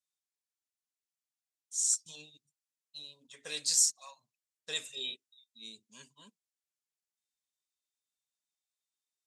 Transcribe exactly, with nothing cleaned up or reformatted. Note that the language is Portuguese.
Sim, sim, de predição, prever. E uhum.